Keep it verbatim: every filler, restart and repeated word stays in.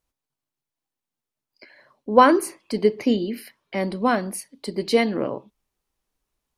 Once to the thief and once to the general.